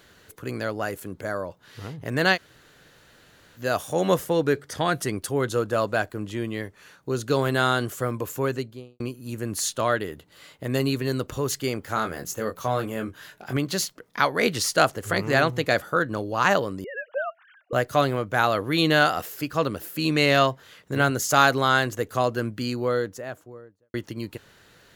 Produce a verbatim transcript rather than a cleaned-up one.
putting their life in peril. Right. And then I, the homophobic taunting towards Odell Beckham Junior was going on from before the game even started. And then even in the post-game comments, they were calling him, I mean, just outrageous stuff that frankly, mm. I don't think I've heard in a while in the N F L. Like calling him a ballerina, a fe- called him a female. And then on the sidelines, they called him B words, F words, everything you can.